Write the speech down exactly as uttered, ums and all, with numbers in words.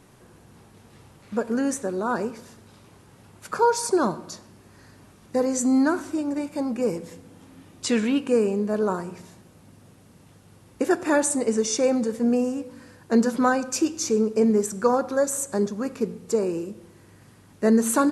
But lose their life? Of course not. There is nothing they can give to regain their life. If a person is ashamed of me and of my teaching in this godless and wicked day, then the Son